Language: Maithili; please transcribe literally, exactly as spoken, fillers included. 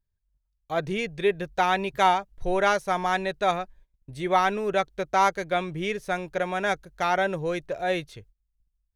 अधिदृढ़तानिका फोड़ा सामान्यतः जीवाणुरक्तताक गम्भीर सङ्क्रमणक कारण होइत अछि।